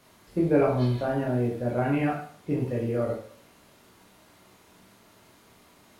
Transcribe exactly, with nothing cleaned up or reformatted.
Típic de la muntanya mediterrània interior.